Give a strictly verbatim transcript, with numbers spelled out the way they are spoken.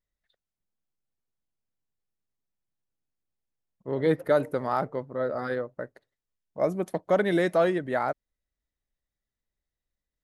وجيت كلت معاكم في... ايوه فاكر. خلاص بتفكرني ليه طيب يا عم.